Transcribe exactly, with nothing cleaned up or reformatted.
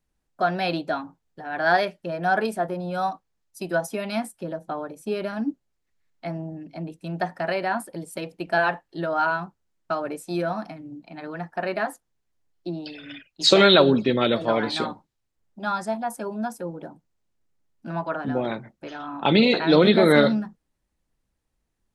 con mérito. La verdad es que Norris ha tenido situaciones que lo favorecieron en, en distintas carreras. El safety car lo ha favorecido en, en algunas carreras y, y Solo en la Piastri última lo lo favoreció. ganó. No, ya es la segunda seguro. No me acuerdo la otra, Bueno, pero a mí para lo mí es único la que, segunda.